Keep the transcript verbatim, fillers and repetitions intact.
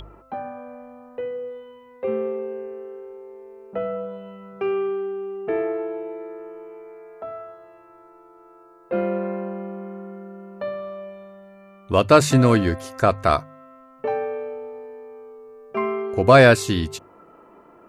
私の行き方。小林一。